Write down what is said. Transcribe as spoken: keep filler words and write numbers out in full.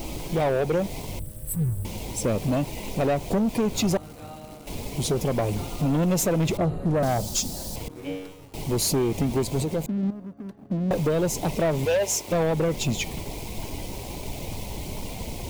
E a obra, certo, né? Ela é a concretização do seu trabalho. Não é necessariamente a sua arte. Você tem coisas que você quer fazer delas através da obra artística.